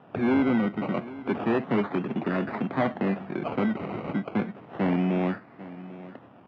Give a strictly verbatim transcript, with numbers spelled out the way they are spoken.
Periode notices the four posted and grabs some pop off the subsequent phone more.